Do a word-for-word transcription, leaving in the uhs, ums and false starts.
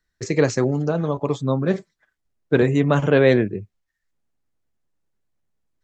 parece que la segunda, no me acuerdo su nombre, pero es bien más rebelde.